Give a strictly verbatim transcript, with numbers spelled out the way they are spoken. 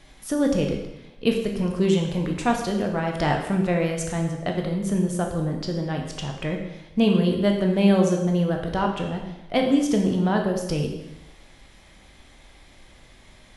Facilitated, if the conclusion can be trusted, arrived at from various kinds of evidence in the supplement to the ninth chapter, namely, that the males of many Lepidoptera, at least in the imago state,